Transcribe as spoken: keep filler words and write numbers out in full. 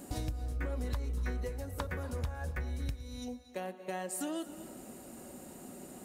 memiliki dengan sepenuh hati. Kakak suka